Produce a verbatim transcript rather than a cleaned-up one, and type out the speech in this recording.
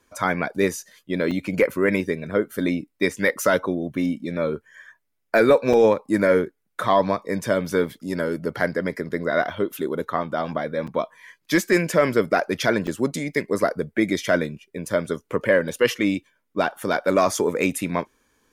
time like this, you know, you can get through anything. And hopefully this next cycle will be, you know, a lot more, you know, calmer in terms of, you know, the pandemic and things like that. Hopefully it would have calmed down by then. But just in terms of like the challenges, what do you think was like the biggest challenge in terms of preparing, especially like for like the last sort of eighteen months